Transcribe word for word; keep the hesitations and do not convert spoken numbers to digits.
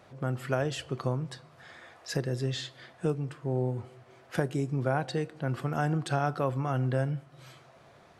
man Fleisch bekommt. Das hat er sich irgendwo vergegenwärtigt, dann von einem Tag auf den anderen